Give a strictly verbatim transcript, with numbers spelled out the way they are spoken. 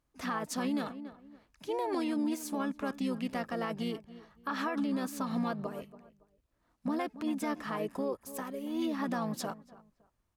थाहा छैन किन म यो मिस वर्ल्ड प्रतियोगिताका लागि आहार लिन सहमत भएँ। मलाई पिज्जा खाएको साह्रै याद आउँछ।